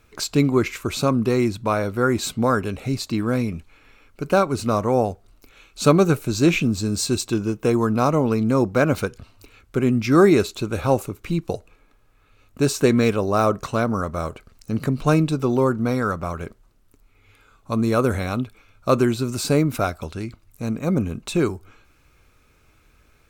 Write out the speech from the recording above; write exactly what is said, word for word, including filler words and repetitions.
extinguished for some days by a very smart and hasty rain. But that was not all. Some of the physicians insisted that they were not only no benefit, but injurious to the health of people. This they made a loud clamor about, and complained to the Lord Mayor about it. On the other hand, others of the same faculty, and eminent too,